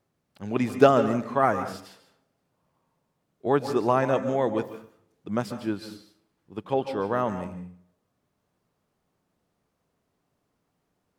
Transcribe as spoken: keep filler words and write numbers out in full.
and what he's done in Christ, words that line up more with the messages of the culture around me.